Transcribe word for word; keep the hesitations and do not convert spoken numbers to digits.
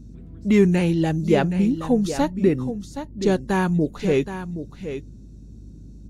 Điều này làm giảm biến không xác định cho ta một hệ